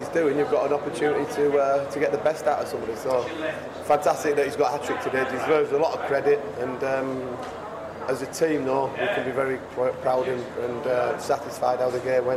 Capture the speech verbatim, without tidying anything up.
He's doing, you've got an opportunity to uh, to get the best out of somebody. So fantastic that he's got a hat trick today. He deserves a lot of credit, and um, as a team, though, we can be very proud and, and uh, satisfied how the game went.